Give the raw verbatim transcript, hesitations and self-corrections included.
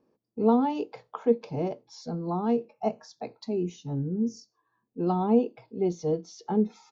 Like crickets and like expectations, like lizards and